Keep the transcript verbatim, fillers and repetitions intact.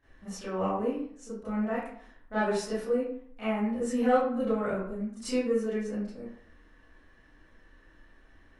Mister Lawley, said Thorndyke, rather stiffly, and, as he held the door open, the two visitors entered.